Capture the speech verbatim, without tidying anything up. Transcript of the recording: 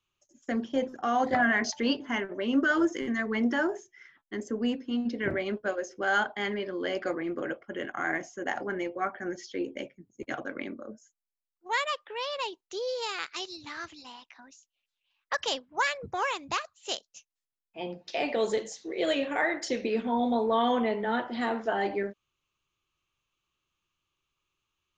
some kids all down our street had rainbows in their windows. And so we painted a rainbow as well and made a Lego rainbow to put in ours so that when they walk on the street, they can see all the rainbows. What a great idea. I love Legos. Okay, one more and that's it. And Kegels, it's really hard to be home alone and not have uh, your